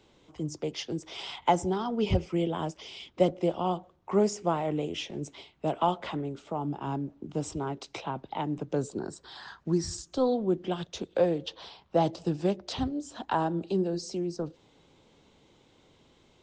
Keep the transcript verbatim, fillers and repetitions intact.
inspections, as now we have realized that there are gross violations that are coming from um, this nightclub and the business. We still would like to urge that the victims um, in those series of